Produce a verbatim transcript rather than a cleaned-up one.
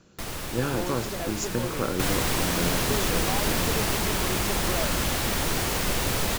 Yeah, I thought we spent quite a lot on the mission.